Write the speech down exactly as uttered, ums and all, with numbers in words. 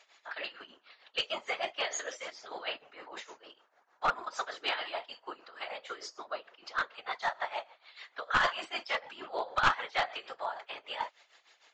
खड़ी हुई, लेकिन जहर के असर से स्नो वाइट बेहोश हो गई और वो समझ में आ गया कि कोई तो है जो स्नो वाइट की जान लेना चाहता है। तो आगे से जब भी वो बाहर जाती तो बहुत एहतियात